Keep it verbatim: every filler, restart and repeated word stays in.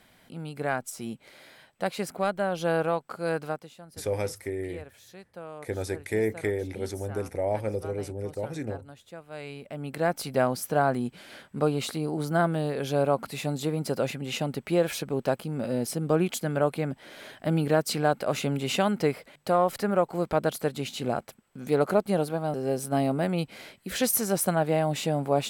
imigracji. Tak se składa, że rok dwa tysiące veintiuno to que no sé qué, que el resumen del trabajo, el otro resumen del trabajo, sino solidarnościowej emigracji do Australii, bo jeśli uznamy, że rok tysiąc dziewięćset osiemdziesiąty pierwszy był takim symbolicznym rokiem emigracji lat osiemdziesiątych, to w tym roku wypada czterdzieści lat. Wielokrotnie rozmawiam ze znajomymi i wszyscy zastanawiają się właśnie